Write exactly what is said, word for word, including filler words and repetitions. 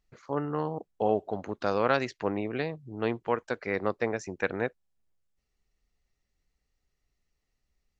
Teléfono o computadora disponible, no importa que no tengas internet.